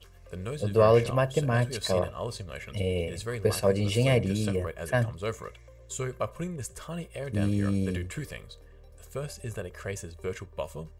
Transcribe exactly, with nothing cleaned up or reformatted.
Eu dou aula de matemática lá, é, pessoal de engenharia, sabe? E